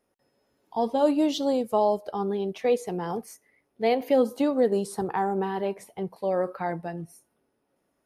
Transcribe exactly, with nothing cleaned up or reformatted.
Although usually evolved only in trace amounts, landfills do release some aromatics and chlorocarbons.